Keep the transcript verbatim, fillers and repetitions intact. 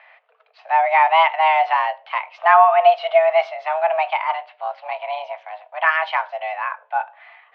So there we go, there, there's our text. Now what we need to do with this is I'm going to make it editable to make it easier for us. We don't actually have to do that, but